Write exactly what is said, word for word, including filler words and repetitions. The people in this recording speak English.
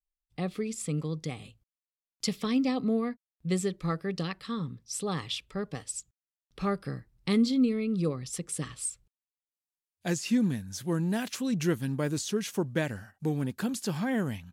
every single day. To find out more, visit parker.com slash purpose. Parker, engineering your success. As humans, we're naturally driven by the search for better. But when it comes to hiring,